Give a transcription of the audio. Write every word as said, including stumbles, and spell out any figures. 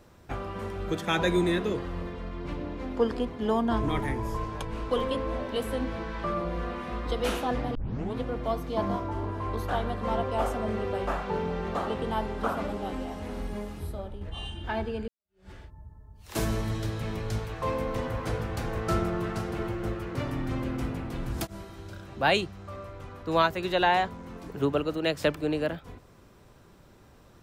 कुछ खाता क्यों नहीं है तो? पुलकित लो ना। Not hands. पुलकित लिसन, जब एक साल पहले मुझे प्रपोज किया था उस टाइम में तुम्हारा प्यार समझ नहीं पाई, लेकिन आज मुझे समझ आ गया। सॉरी, आई रियली भाई तू वहाँ से क्यों चला आया? रूबल को तूने एक्सेप्ट क्यों नहीं करा?